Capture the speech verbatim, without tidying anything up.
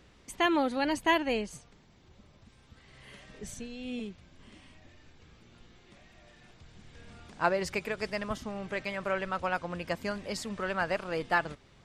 Estamos, buenas tardes. Sí. A ver, es que creo que tenemos un pequeño problema con la comunicación. Es un problema de retardo.